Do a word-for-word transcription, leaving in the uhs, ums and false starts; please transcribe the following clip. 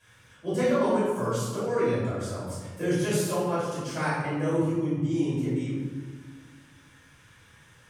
We'll take a moment first to orient ourselves. There's just so much to track, and no human being can be